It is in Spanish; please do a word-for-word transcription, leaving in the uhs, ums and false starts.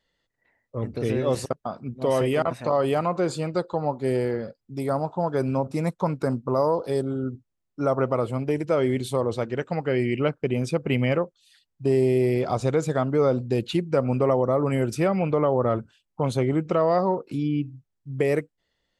Ok, o Entonces, sea, no sé todavía, cómo hacer. todavía no te sientes como que, digamos, como que no tienes contemplado el, la preparación de irte a vivir solo. O sea, quieres como que vivir la experiencia primero de hacer ese cambio del, de chip del mundo laboral, universidad, mundo laboral, conseguir el trabajo y ver.